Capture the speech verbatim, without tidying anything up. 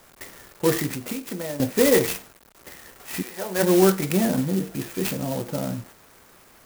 Of course, if you teach a man to fish, shoot, he'll never work again. He'll just be fishing all the time.